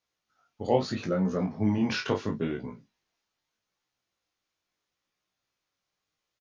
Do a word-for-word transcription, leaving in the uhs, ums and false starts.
woraus sich langsam Huminstoffe bilden.